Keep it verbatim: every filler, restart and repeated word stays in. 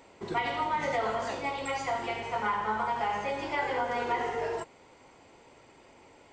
マリモまででお越しになりましたお客様、まもなく斡旋時間でございます。